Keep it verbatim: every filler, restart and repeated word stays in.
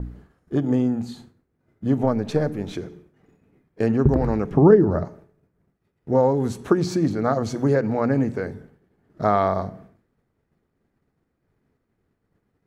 it means you've won the championship and you're going on the parade route. Well, it was preseason. Obviously, we hadn't won anything. Uh,